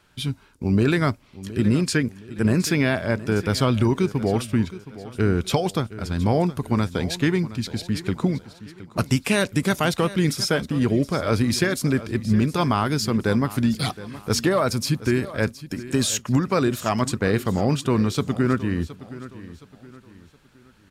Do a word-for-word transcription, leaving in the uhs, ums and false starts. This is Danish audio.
nogle meldinger. Det er den ene ting. Den anden ting er, at uh, der så er lukket på Wall Street øh, torsdag, altså i morgen, på grund af Thanksgiving. De skal spise kalkun. Og det kan, det kan faktisk godt blive interessant i Europa. Altså især sådan et, et mindre marked som i Danmark, fordi der sker jo altså tit det, at det, det skvulper lidt frem og tilbage fra morgenstunden, og så begynder de...